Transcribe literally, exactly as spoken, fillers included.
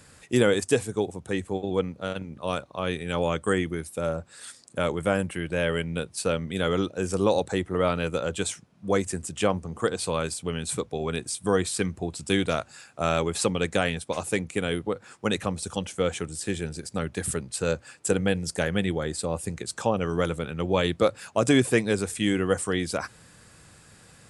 you know, it's difficult for people, and and I, I you know, I agree with uh, uh, with Andrew there in that, um, you know, there's a lot of people around there that are just waiting to jump and criticise women's football, and it's very simple to do that uh, with some of the games. But I think, you know, when it comes to controversial decisions, it's no different to, to the men's game anyway. So I think it's kind of irrelevant in a way. But I do think there's a few of the referees that